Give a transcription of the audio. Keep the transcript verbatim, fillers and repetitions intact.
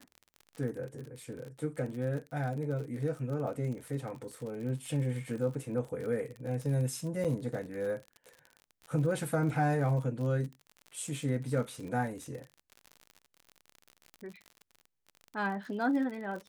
对的，对的，是的，就感觉哎呀，那个有些很多老电影非常不错，就甚至是值得不停的回味。那现在的新电影就感觉很多是翻拍，然后很多叙事也比较平淡一些。就是，哎，很高兴和您聊天。